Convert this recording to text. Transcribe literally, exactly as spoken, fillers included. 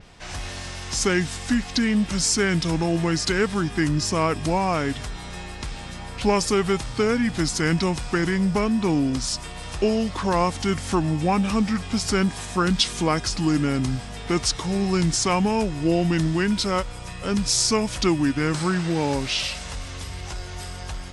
Save fifteen percent on almost everything site-wide. Plus over thirty percent off bedding bundles. All crafted from one hundred percent French flax linen. That's cool in summer, warm in winter, and softer with every wash.